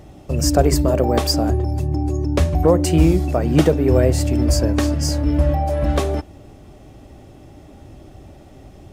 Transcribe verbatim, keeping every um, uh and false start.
on the Study Smarter website. Brought to you by U W A Student Services.